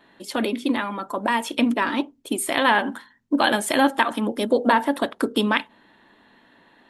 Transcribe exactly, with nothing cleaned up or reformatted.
cho đến khi nào mà có ba chị em gái thì sẽ là gọi là sẽ là tạo thành một cái bộ ba phép thuật cực kỳ mạnh.